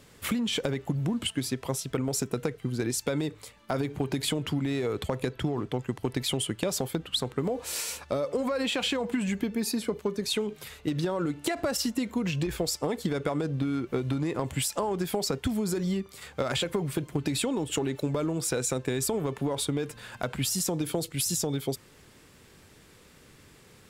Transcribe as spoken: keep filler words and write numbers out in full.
flinch avec coup de boule, puisque c'est principalement cette attaque que vous allez spammer avec protection tous les euh, trois quatre tours, le temps que protection se casse, en fait, tout simplement. Euh, on va aller chercher, en plus du P P C sur protection, eh bien, le capacité coach défense un, qui va permettre de euh, donner un plus un en défense à tous vos alliés euh, à chaque fois que vous faites protection. Donc sur les combats longs, c'est assez intéressant. On va pouvoir se mettre à plus six en défense, plus six en défense.